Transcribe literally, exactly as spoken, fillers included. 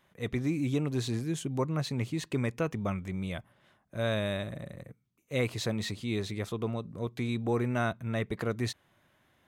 επειδή γίνονται συζητήσεις ότι μπορεί να συνεχίσει και μετά την πανδημία. Ε, έχεις ανησυχίες για αυτό το ότι μπορεί να, να επικρατήσει?